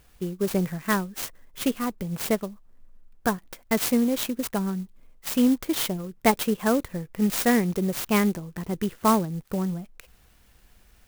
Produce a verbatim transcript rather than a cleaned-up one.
He was in her house, she had been civil, but as soon as she was gone, seemed to show that she held her concerned in the scandal that had befallen Thornwick.